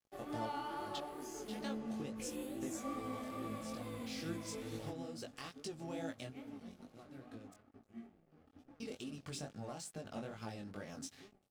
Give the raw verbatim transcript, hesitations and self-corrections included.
Check out Quince. They've stuff like shirts, polos, activewear, and leather goods. eighty to eighty percent less than other high-end brands.